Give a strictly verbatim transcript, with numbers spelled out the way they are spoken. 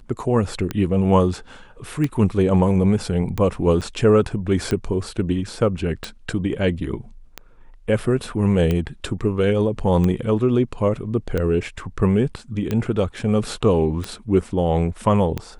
The chorister even was frequently among the missing, but was charitably supposed to be subject to the ague. Efforts were made to prevail upon the elderly part of the parish to permit the introduction of stoves with long funnels.